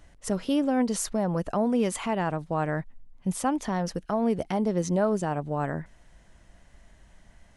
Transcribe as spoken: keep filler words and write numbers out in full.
So he learned to swim with only his head out of water, and sometimes with only the end of his nose out of water.